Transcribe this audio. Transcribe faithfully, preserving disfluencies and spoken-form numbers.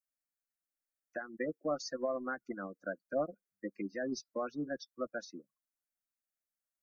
També qualsevol màquina o tractor de què ja disposi d'explotació.